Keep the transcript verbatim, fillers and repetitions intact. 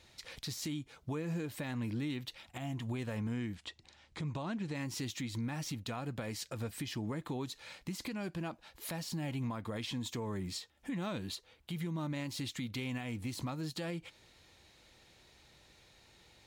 to see where her family lived and where they moved. Combined with Ancestry's massive database of official records, this can open up fascinating migration stories. Who knows? Give your mum Ancestry D N A this Mother's Day